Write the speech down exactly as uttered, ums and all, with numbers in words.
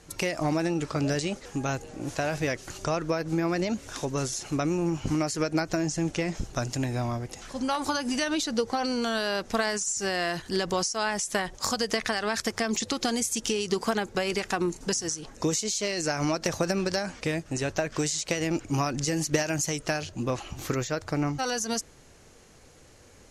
که آمدیم دکانداری به طرف یک کار باید می آمدیم. خب از به مناسبت نتونستیم که پانتون ادامه بدیم. خب نام خودت دیده میشه دکان پر از لباس ها است. خودت در وقت کم چطور تونستی که دکان به این رقم بسازی؟ کوشش زحمات خودم بوده که زیادتر کوشش کردیم مال جنس بیارم سریعتر با فروشات کنم. لازم است